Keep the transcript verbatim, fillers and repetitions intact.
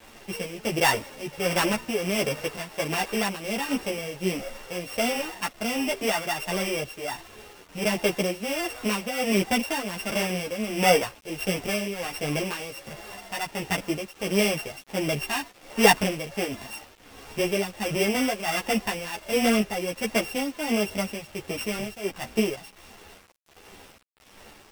Diseño Integral, el programa pionero que transforma la manera en que Medellín enseña, aprende y abraza la diversidad. Durante tres días, más de dos mil personas se reunieron en MEDA, el Centro de Innovación del Maestro, para compartir experiencias, conversar y aprender juntos. Desde la alcaldía hemos logrado acompañar el noventa y ocho por ciento de nuestras instituciones educativas